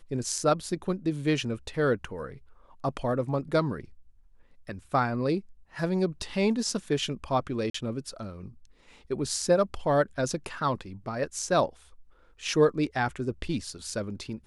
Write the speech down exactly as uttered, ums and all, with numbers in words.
in a subsequent division of territory, a part of Montgomery, and finally, having obtained a sufficient population of its own, it was set apart as a county by itself shortly after the peace of seventeen